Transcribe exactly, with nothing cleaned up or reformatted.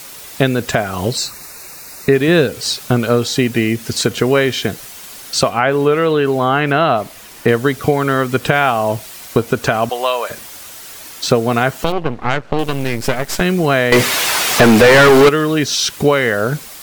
and the towels, it is an O C D situation. So I literally line up every corner of the towel with the towel below it. So when I fold them, I fold them the exact same way, and they are literally square